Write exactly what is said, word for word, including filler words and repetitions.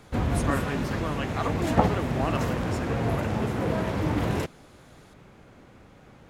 started playing the second one. I'm like, I don't really know that I want to play the second one.